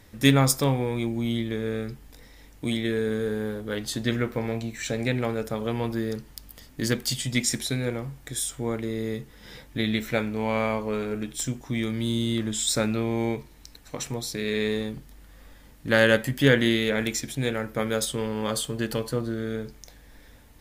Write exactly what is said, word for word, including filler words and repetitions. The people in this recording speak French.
Dès l'instant où, où il, euh, où il, euh, bah, il se développe en Mangekyou Sharingan, là on atteint vraiment des, des aptitudes exceptionnelles, hein, que ce soit les, les, les flammes noires, euh, le Tsukuyomi, le Susanoo. Franchement, c'est. La, la pupille, elle est, elle est exceptionnelle, hein. Elle permet à son, à son détenteur de,